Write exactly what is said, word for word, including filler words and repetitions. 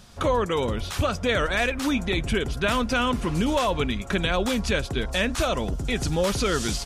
Corridors. Plus, there are added weekday trips downtown from New Albany, Canal Winchester, and Tuttle. It's more service,